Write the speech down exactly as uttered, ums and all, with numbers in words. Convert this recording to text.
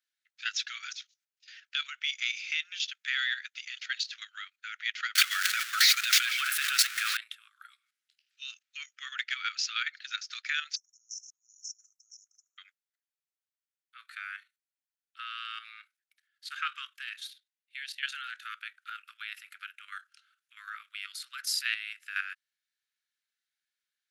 That's good. That would be a hinged barrier at the entrance to a room. That would be a trapdoor. That works for them. But what if it doesn't go into a room? Well, where would it go? Outside? Because that still counts. Okay. Um. So how about this? Here's here's another topic. Uh, a way to think about a door or a wheel. So let's say that